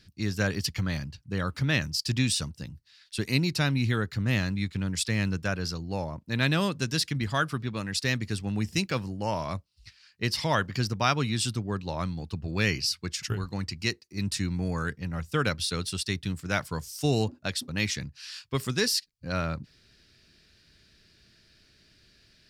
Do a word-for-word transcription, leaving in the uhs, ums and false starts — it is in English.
is that it's a command. They are commands to do something. So anytime you hear a command, you can understand that that is a law. And I know that this can be hard for people to understand because when we think of law, it's hard because the Bible uses the word law in multiple ways, which True. We're going to get into more in our third episode. So stay tuned for that for a full explanation. But for this uh